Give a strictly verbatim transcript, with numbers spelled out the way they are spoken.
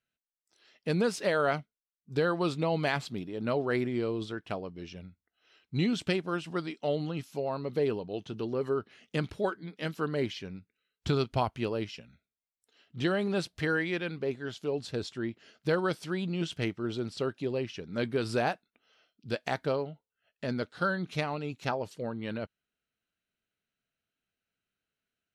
In this era, there was no mass media, no radios or television. Newspapers were the only form available to deliver important information to the population. During this period in Bakersfield's history, there were three newspapers in circulation: the Gazette, the Echo, and the Kern County Californian.